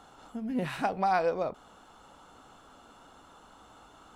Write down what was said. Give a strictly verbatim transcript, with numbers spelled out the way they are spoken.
มันยากมากเลยแบบ